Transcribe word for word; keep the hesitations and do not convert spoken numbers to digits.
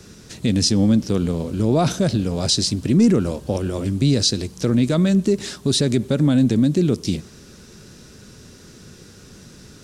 En ese momento lo, lo bajas, lo haces imprimir o lo, o lo envías electrónicamente, o sea que permanentemente lo tienes.